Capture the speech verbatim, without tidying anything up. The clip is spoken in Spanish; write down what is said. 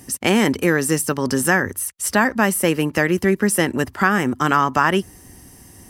and irresistible desserts. Start by saving thirty-three percent with Prime on all body